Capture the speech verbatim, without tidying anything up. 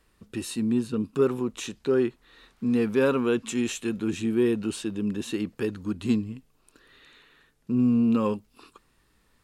песимизъм. Първо, че той не вярва, че ще доживее до седемдесет и пет години, но